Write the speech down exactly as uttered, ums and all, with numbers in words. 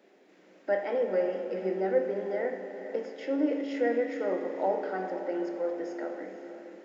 But anyway, if you've never been there, it's truly a treasure trove of all kinds of things worth discovering.